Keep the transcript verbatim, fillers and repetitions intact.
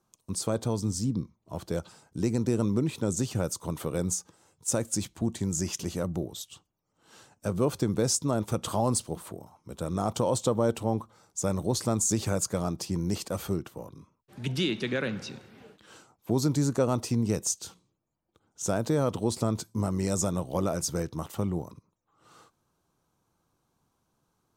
Und zweitausendsieben, auf der legendären Münchner Sicherheitskonferenz, zeigt sich Putin sichtlich erbost. Er wirft dem Westen einen Vertrauensbruch vor, mit der NATO-Osterweiterung seien Russlands Sicherheitsgarantien nicht erfüllt worden. Wo sind diese Garantien jetzt? Seither hat Russland immer mehr seine Rolle als Weltmacht verloren.